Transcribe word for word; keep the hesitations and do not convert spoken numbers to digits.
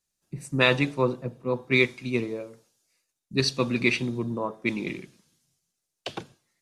If magic was appropriately rare, this publication would not be needed.